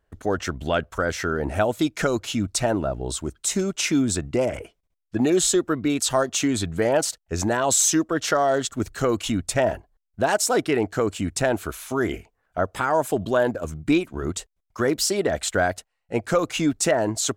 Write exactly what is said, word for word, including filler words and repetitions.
Report your blood pressure and healthy C O Q ten levels with two chews a day. The new SuperBeets Heart Chews Advanced is now supercharged with C O Q ten. That's like getting C O Q ten for free. Our powerful blend of beetroot, grapeseed extract, and C O Q ten supports